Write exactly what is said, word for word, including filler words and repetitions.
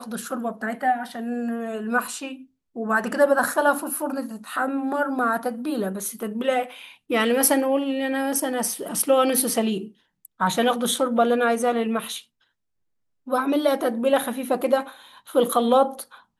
باخد الشوربة بتاعتها عشان المحشي، وبعد كده بدخلها في الفرن تتحمر مع تتبيلة، بس تتبيلة يعني مثلا نقول ان انا مثلا أس- اسلقها نص سليق عشان اخد الشوربة اللي انا عايزاها للمحشي، واعمل لها تتبيلة خفيفة كده في الخلاط.